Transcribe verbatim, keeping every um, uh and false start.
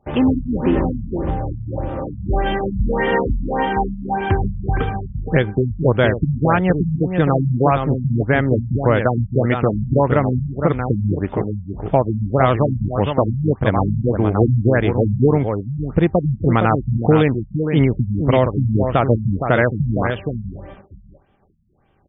In Od priznanja tradicionalnih vlasnika zemlje koje je danas emitovan program srpskog jeziku. Ovim izražavom poštovanje prema izgledu Vojveri Vojvurung, pripadnicima nacije Kulin i njihovim prošlim i sadašnjim starešinima.